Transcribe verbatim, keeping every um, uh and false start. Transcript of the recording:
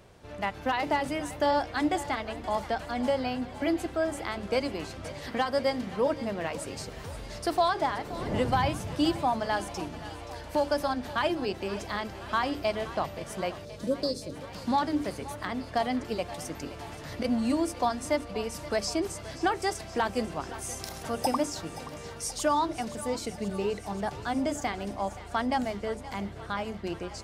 that prioritizes the understanding of the underlying principles and derivations rather than rote memorization. So for that, revise key formulas daily. Focus on high weightage and high error topics like rotation, modern physics and current electricity. Then use concept-based questions, not just plug-in ones. For chemistry, strong emphasis should be laid on the understanding of fundamentals and high weightage